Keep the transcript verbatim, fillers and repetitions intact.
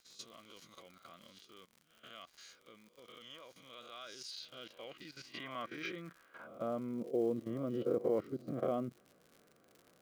zu Angriffen kommen kann. Und äh, ja, ähm, bei mir auf dem Radar ist halt auch dieses Thema Phishing ähm, und wie man sich davor schützen kann.